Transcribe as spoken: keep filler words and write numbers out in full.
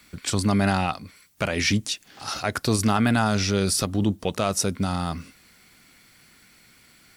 čo znamená prežiť. Ak to znamená, že sa budú potácať na